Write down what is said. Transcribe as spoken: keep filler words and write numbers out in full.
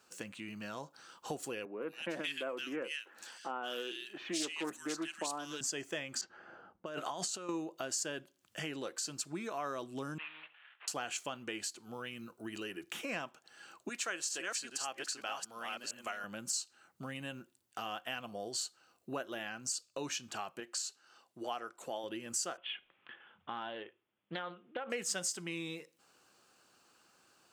thank you email. Hopefully I would, and that would be it. Uh, she, of course, did respond and say thanks, but also uh, said, hey, look, since we are a learning slash fun-based marine-related camp, we try to stick to topics about marine environments, marine and, uh, animals, wetlands, ocean topics, water quality, and such. Uh, now, that made sense to me.